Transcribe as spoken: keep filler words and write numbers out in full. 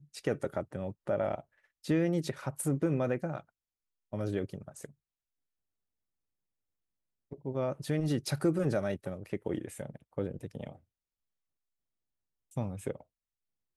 チケット買って乗ったら、じゅうにじ発分までが同じ料金なんですよ。そこがじゅうにじ着分じゃないってのが結構いいですよね。個人的には。そうなんですよ。